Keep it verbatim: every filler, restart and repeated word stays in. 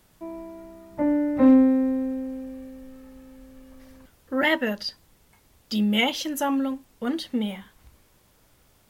Rabbit, die Märchensammlung und mehr.